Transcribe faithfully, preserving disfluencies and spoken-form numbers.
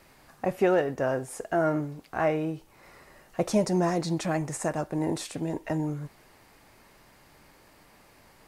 I feel that it does. Um, I, I can't imagine trying to set up an instrument and